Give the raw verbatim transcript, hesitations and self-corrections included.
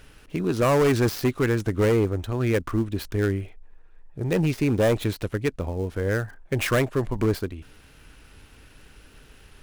He was always as secret as the grave until he had proved his theory, and then he seemed anxious to forget the whole affair, and shrank from publicity.